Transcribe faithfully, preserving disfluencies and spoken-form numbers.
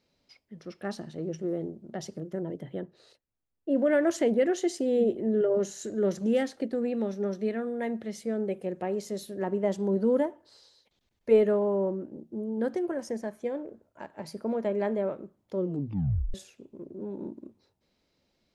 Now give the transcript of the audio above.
en sus casas. Ellos viven básicamente en una habitación. Y bueno, no sé, yo no sé si los, los guías que tuvimos nos dieron una impresión de que el país es, la vida es muy dura, pero no tengo la sensación, a- así como Tailandia, todo el mundo es mm,